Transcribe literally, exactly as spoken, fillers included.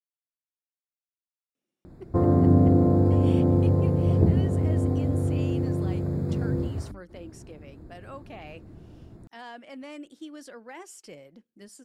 That is as insane as like turkeys for Thanksgiving, but okay. Um, and then he was arrested. This is